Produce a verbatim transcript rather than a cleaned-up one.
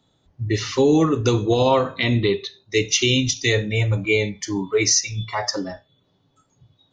Before the war ended they changed their name again to Racing Catalan.